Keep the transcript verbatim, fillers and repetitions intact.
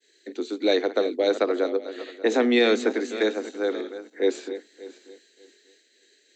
Entonces la hija también va desarrollando ese miedo, esa tristeza, ese, ese,